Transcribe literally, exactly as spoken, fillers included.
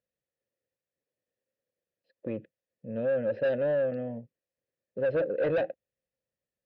Squid. No, no, o sea, no, no. O sea, so- es la,